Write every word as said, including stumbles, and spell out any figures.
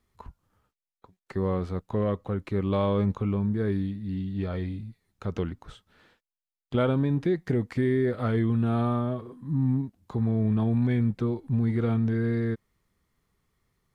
que vas a, a cualquier lado en Colombia y, y hay católicos. Claramente creo que hay una mm, como un aumento muy grande de